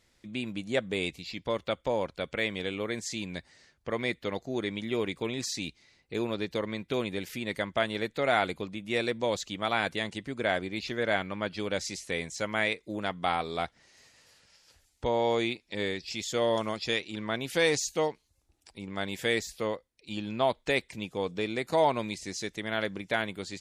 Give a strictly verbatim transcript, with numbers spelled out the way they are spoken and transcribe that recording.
bimbi diabetici, porta a porta, Premier e Lorenzin promettono cure migliori con il sì, e uno dei tormentoni del fine campagna elettorale, col D D L Boschi i malati anche i più gravi riceveranno maggiore assistenza, ma è una balla. Poi eh, ci sono, c'è il manifesto, il manifesto, il no tecnico dell'Economist, il settimanale britannico si